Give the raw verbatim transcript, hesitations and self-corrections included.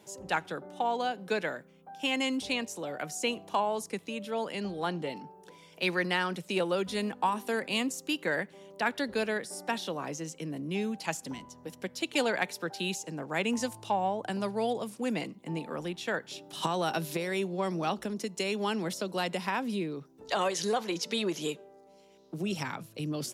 Doctor Paula Gooder, Canon Chancellor of Saint Paul's Cathedral in London. A renowned theologian, author, and speaker, Doctor Gooder specializes in the New Testament, with particular expertise in the writings of Paul and the role of women in the early church. Paula, a very warm welcome to Day One. We're so glad to have you. Oh, it's lovely to be with you. We have a most